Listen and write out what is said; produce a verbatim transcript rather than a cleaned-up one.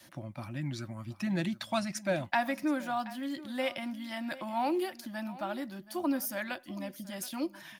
Pour en parler, nous avons invité, Nali, trois experts. Avec nous aujourd'hui, Lê Nguyen Oang, qui va nous parler de Tournesol, une application